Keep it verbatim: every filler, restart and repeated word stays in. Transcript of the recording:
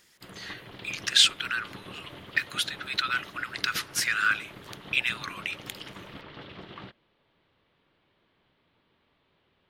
Il tessuto nervoso è costituito da alcune unità funzionali, i neuroni.